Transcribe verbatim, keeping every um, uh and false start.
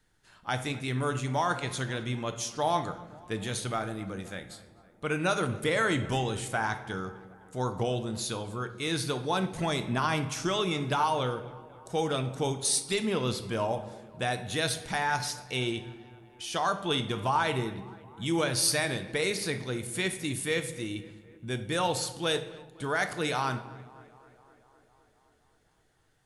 I think the emerging markets are going to be much stronger than just about anybody thinks. But another very bullish factor for gold and silver is the one point nine trillion dollars quote-unquote stimulus bill that just passed a sharply divided U S Senate, basically fifty fifty. The bill split directly on